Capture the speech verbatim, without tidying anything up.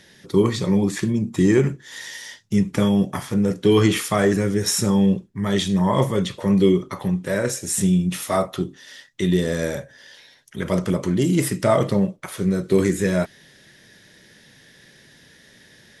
Torres ao longo do filme inteiro. Então, a Fernanda Torres faz a versão mais nova de quando acontece, assim, de fato, ele é levado pela polícia e tal. Então, a Fernanda Torres é